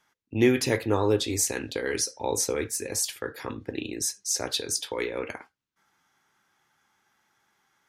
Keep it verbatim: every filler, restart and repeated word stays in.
New technology centers also exist for companies such as Toyota.